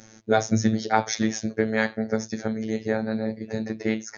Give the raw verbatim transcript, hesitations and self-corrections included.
Lassen Sie mich abschließend bemerken, dass die Familie hier an einer Identitätskrise